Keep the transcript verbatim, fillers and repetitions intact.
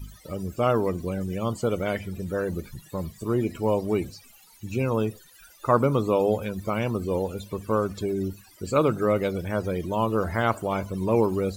of the thyroid gland, the onset of action can vary from three to twelve weeks. Generally, carbimazole and thiamazole is preferred to this other drug as it has a longer half-life and lower risk